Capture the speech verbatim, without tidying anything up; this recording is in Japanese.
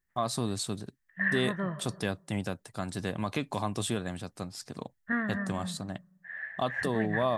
あ、そうです、そうです。なるほで、ちょっとど。やってみたって感じで、まあ結構半年ぐらいでやめちゃったんですけど、うんうやってまんうん。したね。あすごいとは、